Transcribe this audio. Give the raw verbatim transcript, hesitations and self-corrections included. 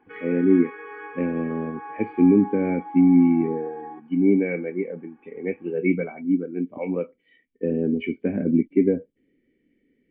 خيالية. آه، تحس إن أنت في آه، جنينة مليئة بالكائنات الغريبة العجيبة اللي أنت عمرك آه، ما شفتها قبل كده.